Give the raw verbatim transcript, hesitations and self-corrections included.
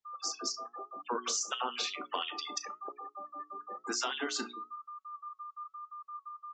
places for astonishing fine detail. Designers and